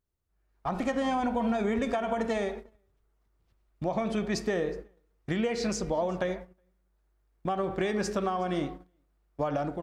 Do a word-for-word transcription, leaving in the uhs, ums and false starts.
అంతకితం ఏమనుకుంటున్నా, వీళ్ళు కనపడితే మొహం చూపిస్తే రిలేషన్స్ బాగుంటాయి, మనం ప్రేమిస్తున్నామని వాళ్ళు అనుకుంటారు.